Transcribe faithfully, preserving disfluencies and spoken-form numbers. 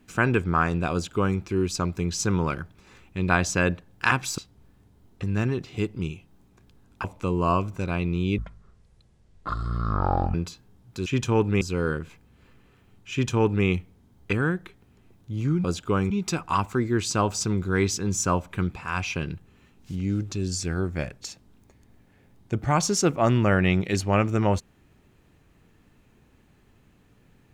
friend of mine that was going through something similar. And I said, absolutely. And then it hit me. Of the love that I need. And she told me, deserve. She told me, Eric, you was going need to offer yourself some grace and self-compassion. You deserve it. The process of unlearning is one of the most